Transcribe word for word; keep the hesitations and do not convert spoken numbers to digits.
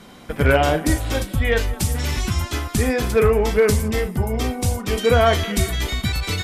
Травит сосед, и с другом не будет драки.